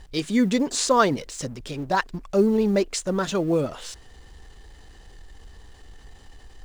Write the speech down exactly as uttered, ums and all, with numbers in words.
"If you didn't sign it," said the king, "that only makes the matter worse."